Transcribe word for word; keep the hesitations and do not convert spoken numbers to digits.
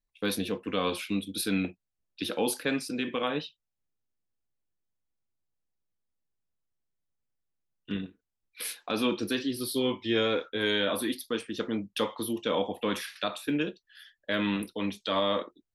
Ich weiß nicht, ob du da schon so ein bisschen dich auskennst in dem Bereich. Hm. Also tatsächlich ist es so, wir, äh, also ich zum Beispiel, ich habe mir einen Job gesucht, der auch auf Deutsch stattfindet. Ähm, und da